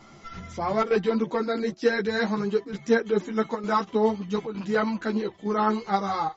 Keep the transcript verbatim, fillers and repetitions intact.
fawande jondu kondanni ceede hono joɓirteɗo filla ko darto joɓol ndiyam kañum e courant ara